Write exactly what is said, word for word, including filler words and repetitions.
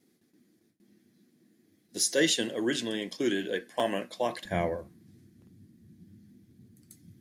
The station originally included a prominent clock tower.